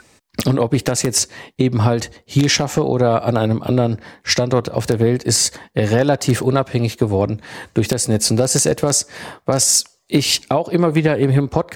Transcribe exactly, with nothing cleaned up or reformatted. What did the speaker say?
Und ob ich das jetzt eben halt hier schaffe oder an einem anderen Standort auf der Welt, ist relativ unabhängig geworden durch das Netz. Und das ist etwas, was ich auch immer wieder im Podcast